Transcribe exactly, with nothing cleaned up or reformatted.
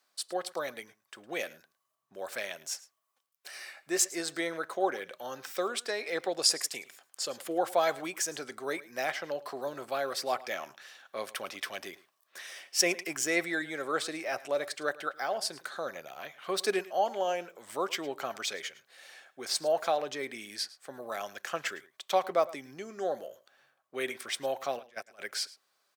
Sports branding to win more fans. This is being recorded on Thursday, April the sixteenth, some four or five weeks into the great national coronavirus lockdown of twenty twenty. Saint Xavier University Athletics Director Allison Kern and I hosted an online virtual conversation with small college A Ds from around the country to talk about the new normal waiting for small college athletics